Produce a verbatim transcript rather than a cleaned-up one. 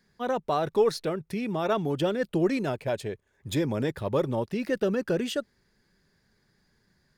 તમારા પાર્કોર સ્ટંટથી મારા મોજાને તોડી નાખ્યા છે, જે મને ખબર નહોતી કે તમે કરી શકો.